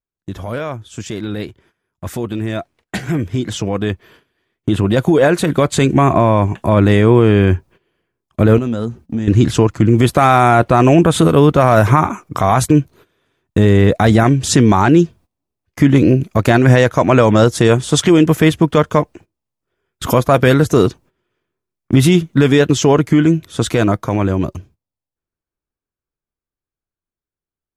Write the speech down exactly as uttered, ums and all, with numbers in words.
lidt højere sociale lag og få den her helt sorte, helt sorte. Jeg kunne ærligt talt godt tænke mig at, at lave... Øh, og lave noget mad med en helt sort kylling. Hvis der, der er nogen, der sidder derude, der har rasen øh, Ayam Cemani kyllingen, og gerne vil have, at jeg kommer og laver mad til jer, så skriv ind på facebook punktum com skråstreg bæltestedet. Hvis I leverer den sorte kylling, så skal jeg nok komme og lave mad.